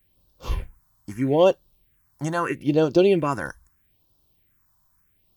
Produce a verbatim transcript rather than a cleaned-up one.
If you want, you know, you know, don't even bother.